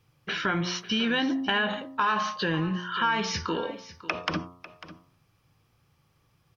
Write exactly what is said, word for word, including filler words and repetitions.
From Stephen F. Austin High School.